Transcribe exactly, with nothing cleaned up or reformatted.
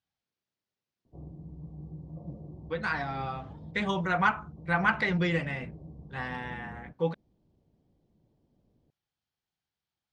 Với lại ờ, cái hôm ra mắt ra mắt cái em vê này này là cô